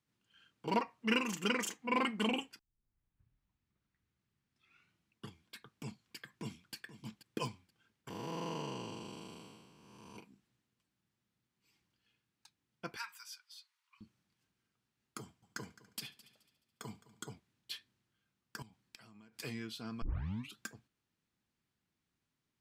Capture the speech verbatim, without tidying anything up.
Epenthesis. Amadeus, Amadeus.